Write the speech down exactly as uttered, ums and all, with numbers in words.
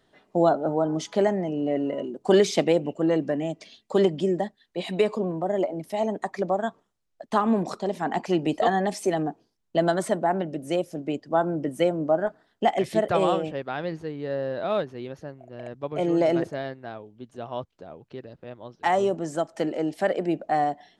هو هو المشكله ان ال ال كل الشباب وكل البنات كل الجيل ده بيحب ياكل من بره، لان فعلا اكل بره طعمه مختلف عن اكل البيت. انا بالظبط. نفسي لما لما مثلا بعمل بيتزاية في البيت وبعمل بيتزاية من بره، لا اكيد الفرق. طبعا مش هيبقى عامل زي اه زي مثلا بابا ال جونز ال مثلا او بيتزا هات او كده، فاهم قصدك؟ اه. ايوه بالظبط، ال- الفرق بيبقى